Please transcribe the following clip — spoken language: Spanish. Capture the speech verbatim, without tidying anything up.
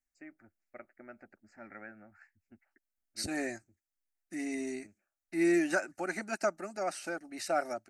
Sí, pues prácticamente te puse al revés, ¿no? Sí. Y, y ya, por ejemplo, esta pregunta va a ser bizarra,